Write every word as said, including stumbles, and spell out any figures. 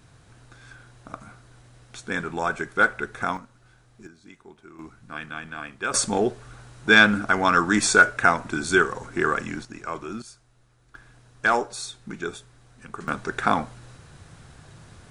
Uh, standard logic vector count is equal to nine nine nine decimal, then I want to reset count to zero. Here I use the others. Else, we just increment the count.